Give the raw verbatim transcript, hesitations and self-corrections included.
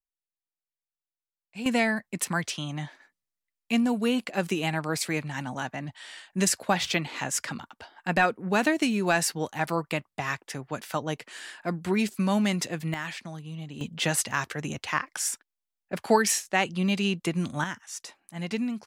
Hey there, it's Martine. In the wake of the anniversary of nine eleven, this question has come up about whether the U S will ever get back to what felt like a brief moment of national unity just after the attacks. Of course, that unity didn't last, and it didn't include